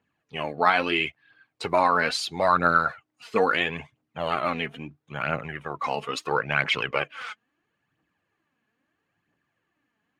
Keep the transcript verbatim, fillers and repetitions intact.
you know, Riley, Tavares, Marner, Thornton. I don't even I don't even recall if it was Thornton actually, but